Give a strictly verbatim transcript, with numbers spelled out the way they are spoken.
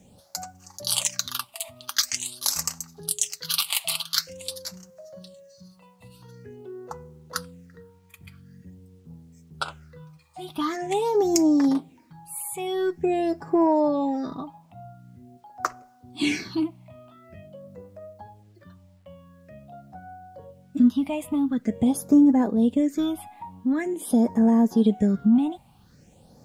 We got Lemmy! Super cool! And you guys know what the best thing about Legos is? One set allows you to build many